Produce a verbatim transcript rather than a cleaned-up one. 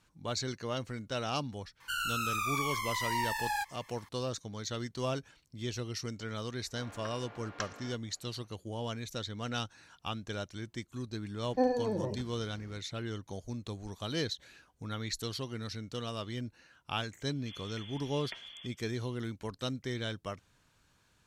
va a ser el que va a enfrentar a ambos, donde el Burgos va a salir a por, a por todas como es habitual, y eso que su entrenador está enfadado por el partido amistoso que jugaban esta semana ante el Athletic Club de Bilbao con motivo del aniversario del conjunto burgalés. Un amistoso que no sentó nada bien al técnico del Burgos y que dijo que lo importante era el partido